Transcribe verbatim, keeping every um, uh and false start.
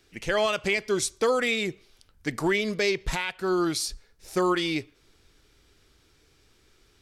The Carolina Panthers thirty, the Green Bay Packers thirty.